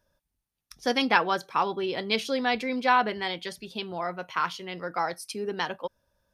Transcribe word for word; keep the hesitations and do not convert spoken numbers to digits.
So I think that was probably initially my dream job, and then it just became more of a passion in regards to the medical.